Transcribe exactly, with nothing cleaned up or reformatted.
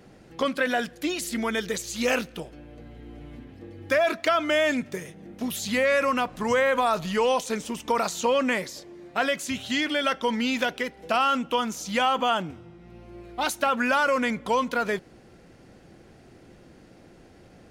contra el Altísimo en el desierto. Tercamente pusieron a prueba a Dios en sus corazones al exigirle la comida que tanto ansiaban. Hasta hablaron en contra de